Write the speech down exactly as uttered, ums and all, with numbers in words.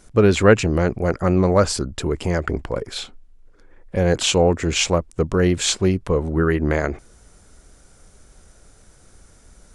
but his regiment went unmolested to a camping place, and its soldiers slept the brave sleep of wearied men.